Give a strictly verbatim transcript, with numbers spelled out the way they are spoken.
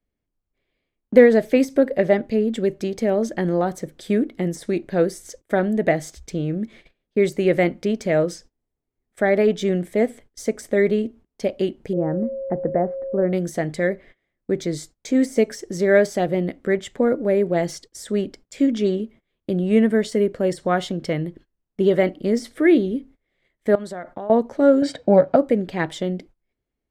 There is a Facebook event page with details and lots of cute and sweet posts from the BEST team. Here's the event details. Friday, June fifth, six thirty to eight p.m. at the BEST Learning Center, which is two six zero seven Bridgeport Way West, Suite two G in University Place, Washington. The event is free. Films are all closed or open captioned.